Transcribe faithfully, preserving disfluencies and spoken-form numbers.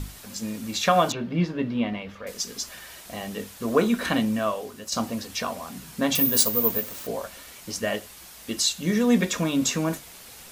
And these chelons are, these are the D N A phrases. And the way you kind of know that something's a chelon, mentioned this a little bit before, is that it's usually between two and